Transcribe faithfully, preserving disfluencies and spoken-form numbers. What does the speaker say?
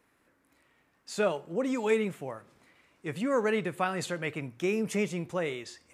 So what are you waiting for? If you are ready to finally start making game-changing plays